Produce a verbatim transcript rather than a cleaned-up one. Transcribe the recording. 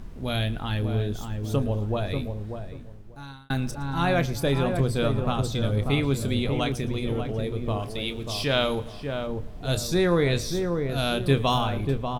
when I was somewhat away. And I actually stated on Twitter in the past, you know, if he was to be elected leader of the Labour Party, it would show a serious uh, divide